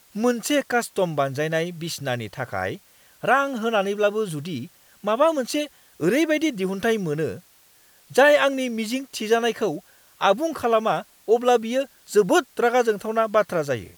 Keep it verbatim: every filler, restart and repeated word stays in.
मोनसे कास्टम बानायजानाय बिसनानि थाखाय रां होनानैब्लाबो जुदि माबा मोनसे ओरैबायदि दिहुनथाय मोनो, जाय आंनि मिजिं थिजानायखौ आबुं खालामा अब्ला बियो जोबोद रागा जोंथावना बाथ्रा जायो।